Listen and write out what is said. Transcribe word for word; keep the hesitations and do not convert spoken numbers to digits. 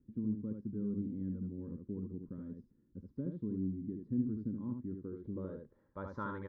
showing flexibility and a more affordable price, especially when you get ten percent off your first month by signing